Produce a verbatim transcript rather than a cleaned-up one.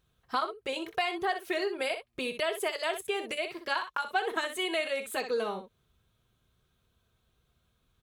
हम pink panther फिल्ममे Peter सेलर्सकेँ देखि कऽ अपन हँसी नहि रोकि सकलहुँ।